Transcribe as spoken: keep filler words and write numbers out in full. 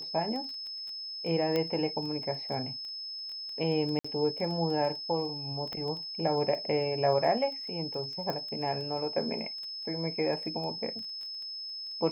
años era de telecomunicaciones. Eh, me tuve que mudar por motivos labora- eh, laborales y entonces al final no lo terminé. Y me quedé así como que, ¿por